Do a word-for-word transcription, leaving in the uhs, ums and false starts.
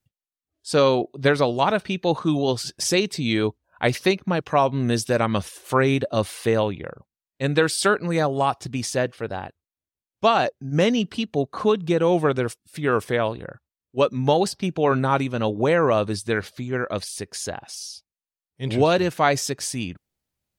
So there's a lot of people who will say to you, I think my problem is that I'm afraid of failure. And there's certainly a lot to be said for that. But many people could get over their fear of failure. What most people are not even aware of is their fear of success. What if I succeed?